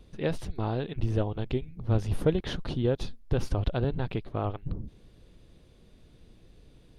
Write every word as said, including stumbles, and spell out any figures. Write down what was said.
das erste Mal in die Sauna ging, war sie völlig schockiert, dass dort alle nackig waren.